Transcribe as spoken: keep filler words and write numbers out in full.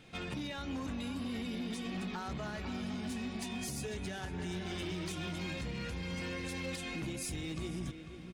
yang murni, abadi, sejati. Di sini